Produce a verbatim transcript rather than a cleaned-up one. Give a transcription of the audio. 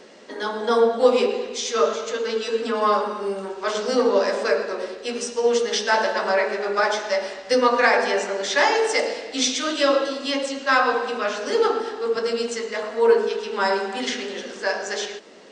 наукові щодо їхнього важливого ефекту. І в Сполучених Штатах Америки, ви бачите, демократія залишається. І що є, є цікавим і важливим, ви подивіться, для хворих, які мають більше, ніж за, за